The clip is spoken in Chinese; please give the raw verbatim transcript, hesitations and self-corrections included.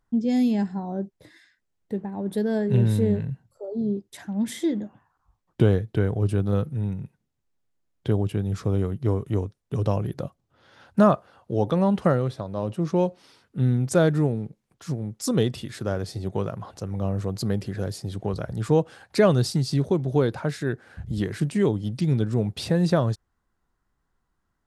空间也好，对吧？我觉得也是嗯，可以尝试的。对对，我觉得，嗯，对，我觉得你说的有有有有道理的。那我刚刚突然有想到，就是说，嗯，在这种这种自媒体时代的信息过载嘛，咱们刚刚说自媒体时代信息过载，你说这样的信息会不会它是也是具有一定的这种偏向